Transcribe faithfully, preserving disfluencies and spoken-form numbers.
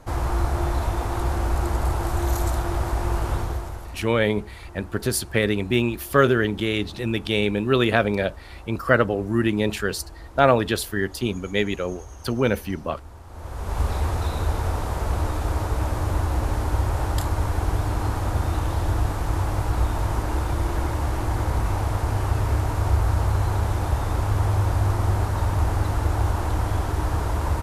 Enjoying and participating and being further engaged in the game and really having a incredible rooting interest, not only just for your team, but maybe to to win a few bucks.